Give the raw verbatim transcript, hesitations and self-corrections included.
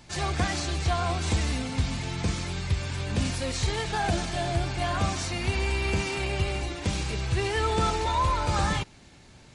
就开始找寻你最适合的表情。